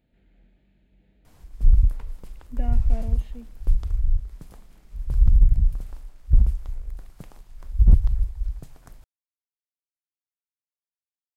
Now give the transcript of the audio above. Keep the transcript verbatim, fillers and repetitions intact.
Да, хороший.